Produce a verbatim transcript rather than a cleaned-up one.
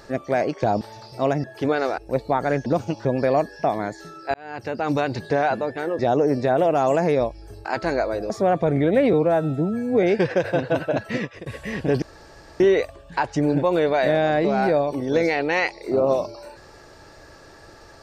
nyekleki gam oleh gimana Pak? Wis pakane dong dong telot tok Mas. Uh, ada tambahan dedak atau kan jaluk jaluk ora oleh yo. Ada nggak Pak itu? Suara barengilene yo ora duwe. Jadi aji mumpung ya Pak ya. Ya iya. Giling enek yo